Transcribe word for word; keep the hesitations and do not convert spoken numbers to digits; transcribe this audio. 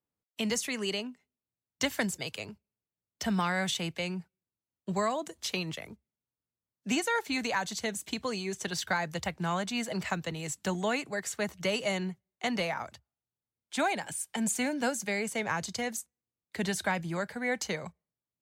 Industry leading, difference making, tomorrow shaping, world changing. These are a few of the adjectives people use to describe the technologies and companies Deloitte works with day in and day out. Join us, and soon those very same adjectives could describe your career too.